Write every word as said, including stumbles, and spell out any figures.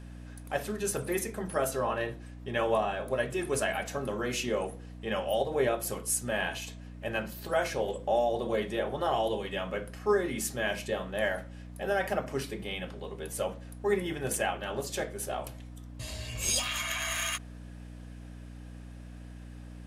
I threw just a basic compressor on it. You know, uh, what I did was I, I turned the ratio, you know, all the way up so it's smashed, and then threshold all the way down. Well, not all the way down, but pretty smashed down there. And then I kind of pushed the gain up a little bit. So we're going to even this out. Now let's check this out.